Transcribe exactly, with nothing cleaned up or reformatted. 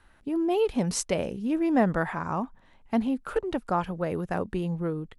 You made him stay, you remember how, and he couldn't have got away without being rude.